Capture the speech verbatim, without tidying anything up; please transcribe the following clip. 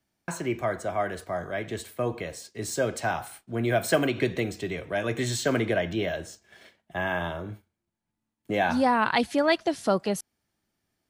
capacity part's the hardest part, right? Just focus is so tough when you have so many good things to do, right? Like there's just so many good ideas. Um, yeah. Yeah. I feel like the focus